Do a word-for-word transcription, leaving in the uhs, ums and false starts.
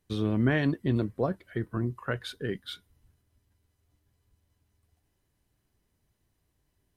A man in a black apron cracks eggs.